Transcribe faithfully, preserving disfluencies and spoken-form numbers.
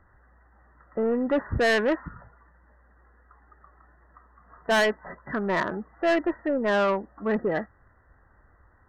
in the service start command. So just so you know, we're here.